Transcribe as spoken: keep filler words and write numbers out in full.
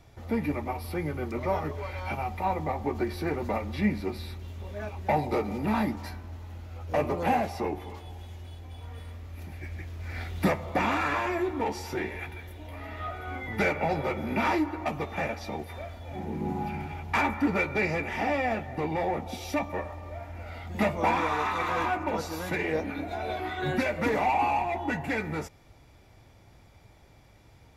thinking about singing in the dark, and I thought about what they said about Jesus on the night of the Passover. The Bible said that on the night of the Passover, after that they had had the Lord's Supper, the Bible said that they all began to